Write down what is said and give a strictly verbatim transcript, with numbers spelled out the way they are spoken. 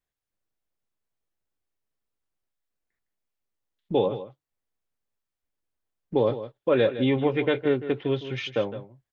Boa, boa. Olha, e eu vou ficar com, a com a tua sugestão.